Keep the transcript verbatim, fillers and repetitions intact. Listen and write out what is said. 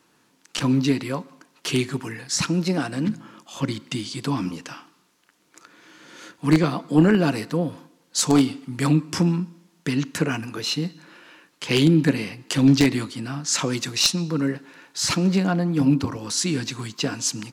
경제력, 계급을 상징하는 허리띠이기도 합니다. 우리가 오늘날에도 소위 명품 벨트라는 것이 개인들의 경제력이나 사회적 신분을 상징하는 용도로 쓰여지고 있지 않습니까?